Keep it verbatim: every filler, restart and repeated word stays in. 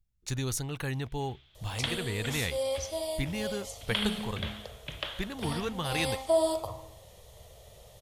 കുറച്ച് ദിവസങ്ങൾ കഴിഞ്ഞപ്പോ ഭയങ്കര വേദനയായി. പിന്നെ അത് പെട്ടെന്ന് കുറഞ്ഞു. പിന്നെ മുഴുവൻ മാറിയെന്നേ.